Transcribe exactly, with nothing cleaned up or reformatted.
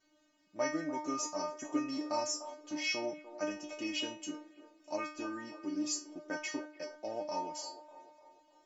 Migrant workers are frequently asked to show identification to auxiliary police who patrol at all hours.